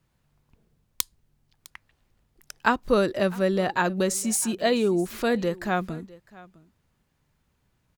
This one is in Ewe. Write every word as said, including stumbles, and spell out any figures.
Apel eve le agbe sisi eye wo fe ɖeka me.